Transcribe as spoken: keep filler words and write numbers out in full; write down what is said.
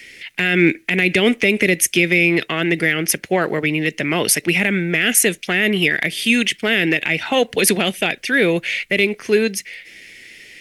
Um, and I don't think that it's giving on the ground support where we need it the most. Like we had a massive plan here, a huge plan that I hope was well thought through that includes